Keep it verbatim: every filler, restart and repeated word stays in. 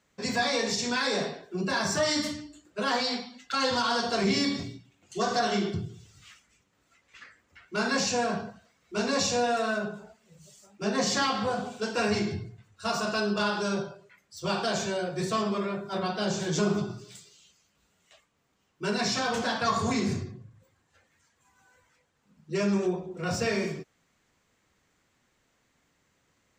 الدفاعية الاجتماعية نتاع السيد راهي قائمة على الترهيب والترغيب. ماناش ماناش ماناش شعب للترهيب، خاصة بعد سبعطاش ديسمبر أربعطاش جنفي. ماناش شعب نتاع تخويف، لأنه الرسائل